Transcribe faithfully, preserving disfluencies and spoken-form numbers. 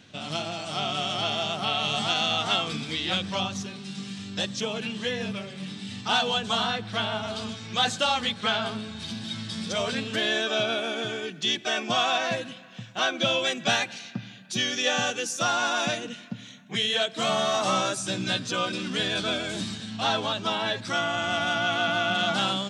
Uh, we are crossing that Jordan River. I want my crown, my starry crown. Jordan River, deep and wide. I'm going back to the other side. We are crossing that Jordan River. I want my crown.